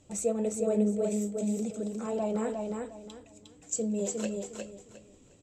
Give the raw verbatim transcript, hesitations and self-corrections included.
Obviously, I'm going to go in with the liquid eyeliner to make